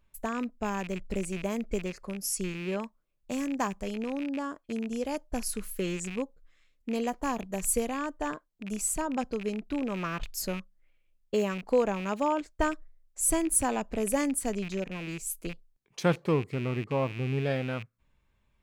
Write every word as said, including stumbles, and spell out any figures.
stampa del Presidente del Consiglio è andata in onda in diretta su Facebook nella tarda serata di sabato ventuno marzo e ancora una volta senza la presenza di giornalisti. Certo che lo ricordo, Milena.